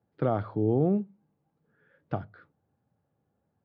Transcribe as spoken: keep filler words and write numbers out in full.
strachu. Tak.